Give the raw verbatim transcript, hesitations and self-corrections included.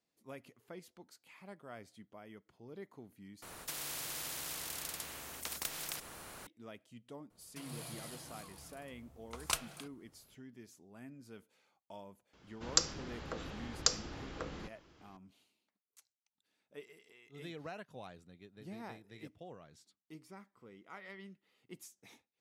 like Facebook's categorized you by your political views. Like you don't see what the other side is saying, or if you do, it's through this lens of of your own political views, and people get um. It, it, well, they get radicalized. They get they, yeah, they, they, they get it, polarized. Exactly. I, I mean, it's